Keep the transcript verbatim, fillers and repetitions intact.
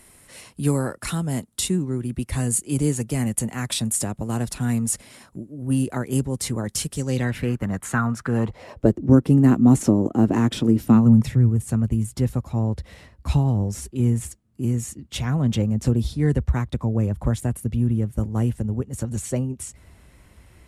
your comment too, Rudy, because it is, again, it's an action step. A lot of times we are able to articulate our faith and it sounds good, but working that muscle of actually following through with some of these difficult calls is is challenging. And so to hear the practical way, of course, that's the beauty of the life and the witness of the saints.